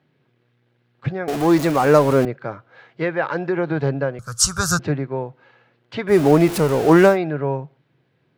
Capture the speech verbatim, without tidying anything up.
그냥 모이지 말라고 그러니까 예배 안 드려도 된다니까 집에서 드리고 티비 모니터로 온라인으로